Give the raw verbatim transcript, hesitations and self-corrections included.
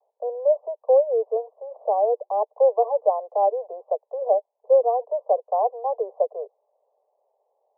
इनमें से कोई एजेंसी शायद आपको वह जानकारी दे सकती है जो राज्य सरकार न दे सके।